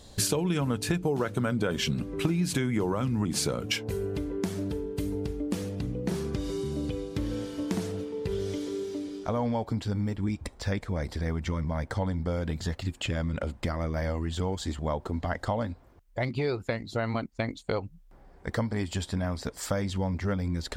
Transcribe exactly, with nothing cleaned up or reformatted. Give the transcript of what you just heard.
solely on a tip or recommendation. Please do your own research. Hello and welcome to the Midweek Takeaway. Today we're joined by Colin Bird, Executive Chairman of Galileo Resources. Welcome back, Colin. Thank you. Thanks very much. Thanks, Phil. The company has just announced that phase one drilling has